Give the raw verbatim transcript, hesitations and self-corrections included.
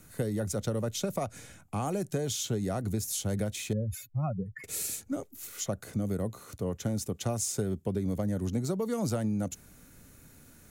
jak zaczarować szefa, ale też jak wystrzegać się wpadek. No, wszak nowy rok to często czas podejmowania różnych zobowiązań, na przykład